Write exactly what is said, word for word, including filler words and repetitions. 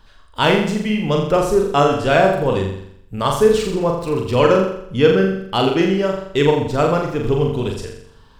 আইনজীবী মনতাসের আল জায়াত বলেন, নাসের শুধুমাত্র জর্ডান, ইয়েমেন, আলবেনিয়া এবং জার্মানিতে ভ্রমণ করেছেন।